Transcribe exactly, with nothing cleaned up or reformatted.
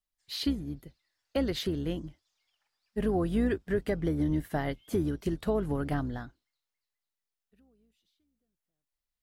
kid eller killing. Rådjur brukar bli ungefär tio till tolv år gamla.